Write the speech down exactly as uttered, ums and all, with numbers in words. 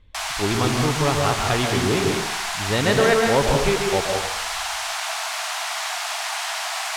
পৰিমাণটোৰ পৰা হাত সাৰিবলৈ যেনেদৰে কৰ ফকীৰ